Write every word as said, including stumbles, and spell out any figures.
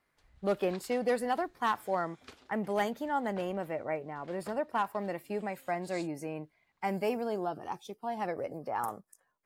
look into. There's another platform. I'm blanking on the name of it right now, but there's another platform that a few of my friends are using, and they really love it. Actually, probably have it written down.